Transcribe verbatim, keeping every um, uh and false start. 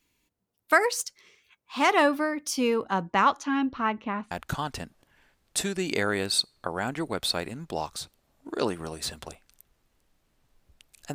First, head over to About Time Podcast. Add content to the areas around your website in blocks really, really simply.